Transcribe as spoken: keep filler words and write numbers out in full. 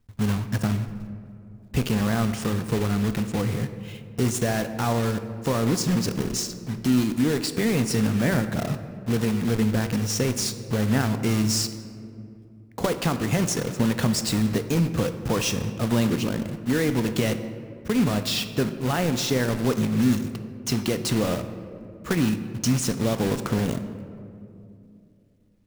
you know, if I'm picking around for, for what I'm looking for here, is that our, for our listeners at least, the your experience in America, living living back in the States right now, is quite comprehensive when it comes to the input portion of language learning. You're able to get pretty much the lion's share of what you need to get to a pretty decent level of Korean.